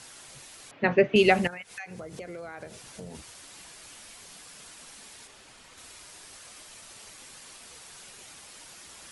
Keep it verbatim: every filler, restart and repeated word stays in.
No sé si los noventa en cualquier lugar. Como...